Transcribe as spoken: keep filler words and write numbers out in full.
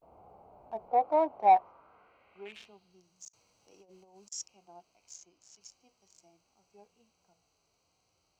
A total debt ratio means that your loans cannot exceed sixty percent of your income.